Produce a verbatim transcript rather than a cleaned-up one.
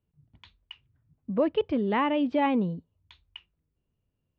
Bokitin Larai ja ne.